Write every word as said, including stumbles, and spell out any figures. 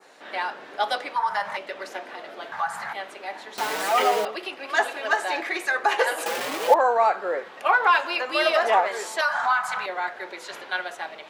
Yeah, although people will then think that we're some kind of like bust enhancing exercise. No. But we can, we can, must, we can we must increase our bust. Or a rock group. Or a rock. We, we yeah. so want to be a rock group. It's just that none of us have any.